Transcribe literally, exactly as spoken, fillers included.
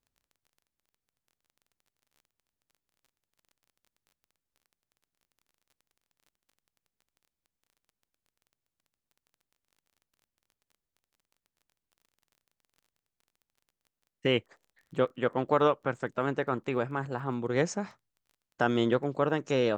Sí, yo, yo concuerdo perfectamente contigo. Es más, las hamburguesas, también yo concuerdo en que, o